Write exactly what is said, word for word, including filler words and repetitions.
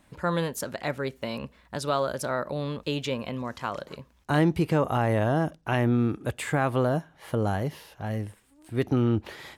permanence of everything, as well as our own aging and mortality. I'm Pico Iyer. I'm a traveler for life. I've written